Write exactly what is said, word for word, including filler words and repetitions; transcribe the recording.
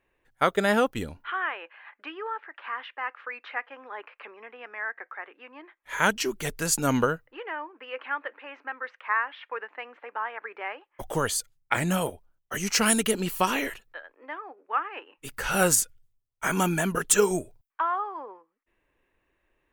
How can I help you? Hi, do you offer cashback-free checking like Community America Credit Union? How'd you get this number? You know, the account that pays members cash for the things they buy every day. Of course, I know. Are you trying to get me fired? Uh, no, why? Because I'm a member too.